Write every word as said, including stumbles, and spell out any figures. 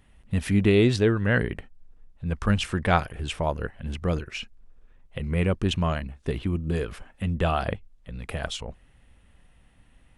In a few days they were married, and the prince forgot his father and his brothers, and made up his mind that he would live and die in the castle.